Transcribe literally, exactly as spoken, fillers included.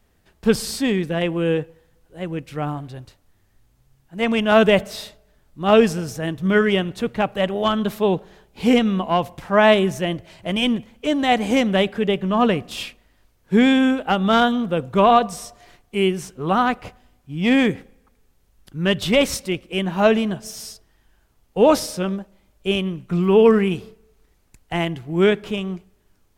pursue, they were, they were drowned. And, and then we know that Moses and Miriam took up that wonderful hymn of praise, and, and in, in that hymn they could acknowledge, who among the gods is like you, majestic in holiness, awesome in glory, and working